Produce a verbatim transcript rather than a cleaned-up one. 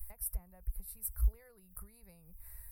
next stand-up because she's clearly grieving